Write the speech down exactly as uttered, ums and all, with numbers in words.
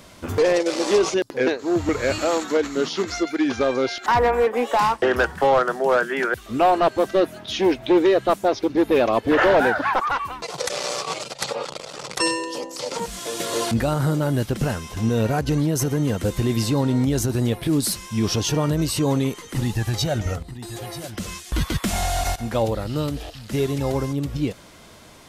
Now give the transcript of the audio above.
Hey, met Yusuf e bukur e ëmbël me shumë surpriza dhe shumë. Alo, me vika. E me të parën e mora live. Nana po thot qysh dy veta pesë kompjutera, apo ju dalit. Nga hëna në të premtë, në Radio njëzet e një dhe Televizionin njëzet e një plus, ju shoqëron emisioni Pritet e Gjelbër. Nga ora nëntë deri në orën njëmbëdhjetë.